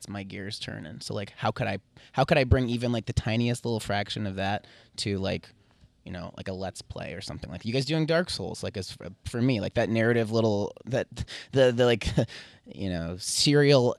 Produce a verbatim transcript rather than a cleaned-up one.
my gears turning. So like, how could I, how could I bring even like the tiniest little fraction of that to like, you know, like a Let's Play or something? Like you guys doing Dark Souls, like as for me, like that narrative little, that the, the like, you know, serial